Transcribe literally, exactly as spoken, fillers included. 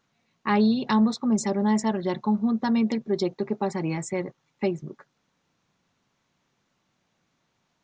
Ahí ambos comenzaron a desarrollar conjuntamente el proyecto que pasaría a ser Facebook.